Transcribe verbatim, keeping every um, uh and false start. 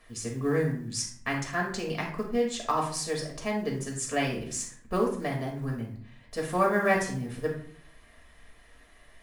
and grooms, and hunting equipage, officers, attendants, and slaves, both men and women, to form a retinue for the